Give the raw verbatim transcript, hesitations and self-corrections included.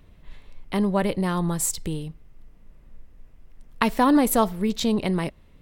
and what it now must be. I found myself reaching in my